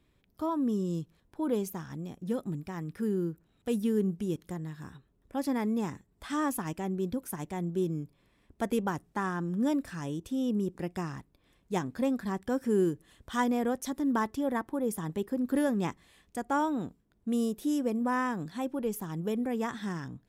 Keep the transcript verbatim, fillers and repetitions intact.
ก็มีผู้โดยสารเนี่ยเยอะเหมือนกันคือไปยืนเบียดกันนะคะเพราะฉะนั้นเนี่ยถ้าสายการบินทุกสายการบินปฏิบัติตามเงื่อนไขที่มีประกาศอย่างเคร่งครัดก็คือภายในรถชัตเทิลบัสที่รับผู้โดยสารไปขึ้นเครื่องเนี่ยจะต้องมีที่เว้นว่างให้ผู้โดยสารเว้นระยะห่าง